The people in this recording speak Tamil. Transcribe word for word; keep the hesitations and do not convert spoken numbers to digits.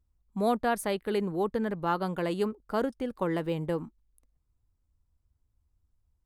மோட்டார் சைக்கிளின் ஓட்டுநர் பாகங்களையும் கருத்தில் கொள்ள வேண்டும்.